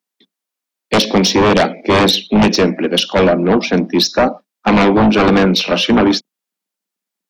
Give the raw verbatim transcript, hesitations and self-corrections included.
Es considera que és un exemple d'escola noucentista amb alguns elements racionalistes.